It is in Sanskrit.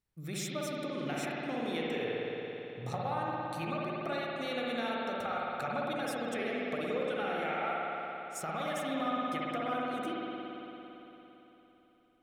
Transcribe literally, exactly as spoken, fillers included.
विश्वसितुं न शक्नोमि यत् भवान् किमपि प्रयत्नेन विना तथा कमपि न सूचयन् परियोजनायाः समयसीमां त्यक्तवान् इति।